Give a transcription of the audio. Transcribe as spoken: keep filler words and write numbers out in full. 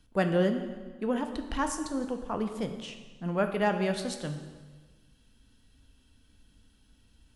Gwendolyn, you will have to pass into little Polly Finch and work it out of your system.